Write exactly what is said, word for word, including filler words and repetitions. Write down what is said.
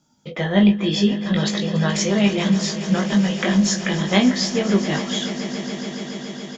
Objecte de litigi en els tribunals israelians, nord-americans, canadencs i europeus.